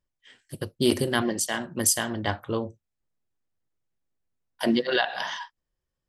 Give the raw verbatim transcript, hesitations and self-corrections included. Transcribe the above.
Cái gì thứ năm mình sang mình sang mình đặt luôn. Hình như là